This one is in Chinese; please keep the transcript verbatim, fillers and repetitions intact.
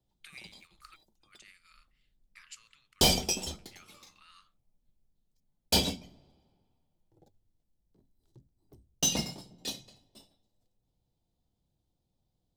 对游客说这个感受度不是特别好啊。